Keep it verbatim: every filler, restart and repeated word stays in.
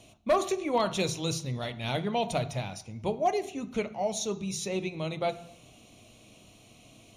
Most of you aren't just listening right now, you're multitasking. But what if you could also be saving money by